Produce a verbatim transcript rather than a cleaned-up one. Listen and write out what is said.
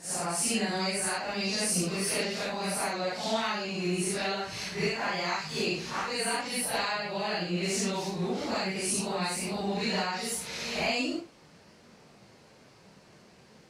Essa vacina não é exatamente assim, por isso que a gente vai conversar agora com a Aline Grise para ela detalhar que, apesar de estar agora ali nesse novo grupo, quarenta e cinco mais sem comorbidades, é importante